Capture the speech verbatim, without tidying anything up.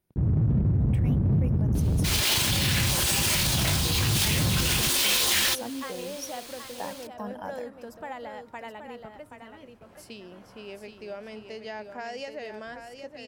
Train frequencies. Productos para la, para la gripa. Sí, sí, efectivamente, ya cada día se ve más